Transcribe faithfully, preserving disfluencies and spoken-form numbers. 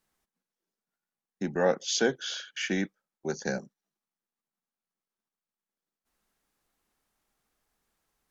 He brought six sheep with him.